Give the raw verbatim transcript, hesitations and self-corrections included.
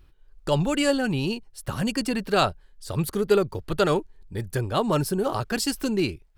కంబోడియాలోని స్థానిక చరిత్ర, సంస్కృతుల గొప్పతనం నిజంగా మనసును ఆకర్షిస్తుంది.